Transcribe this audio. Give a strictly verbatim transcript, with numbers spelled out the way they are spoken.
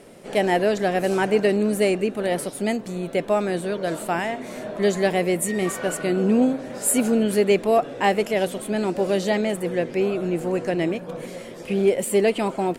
Canada, je leur avais demandé de nous aider pour les ressources humaines, puis ils n'étaient pas en mesure de le faire. Puis là, je leur avais dit, mais c'est parce que nous, si vous ne nous aidez pas avec les ressources humaines, on ne pourra jamais se développer au niveau économique. Puis c'est là qu'ils ont compris